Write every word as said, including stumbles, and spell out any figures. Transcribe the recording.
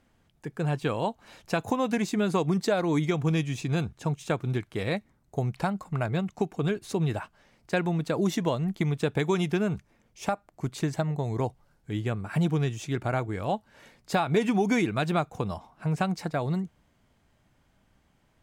뜨끈하죠? 자, 코너 들으시면서 문자로 의견 보내주시는 청취자분들께 곰탕 컵라면 쿠폰을 쏩니다. 짧은 문자 오십 원, 긴 문자 백 원이 드는 샵 구칠삼공으로 의견 많이 보내주시길 바라고요. 자, 매주 목요일 마지막 코너 항상 찾아오는